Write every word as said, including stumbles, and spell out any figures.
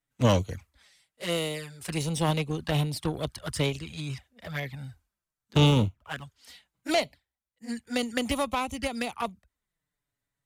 Nå, okay. Øh, fordi sådan så han ikke ud, da han stod og, og talte i American mm. Idol. Men, men, men det var bare det der med at